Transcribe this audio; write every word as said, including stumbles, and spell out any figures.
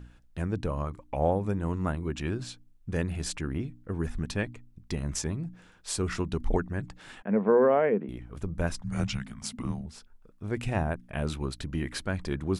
and the dog all the known languages, then history, arithmetic, dancing, social deportment, and a variety of the best magic and spells. The cat, as was to be expected, was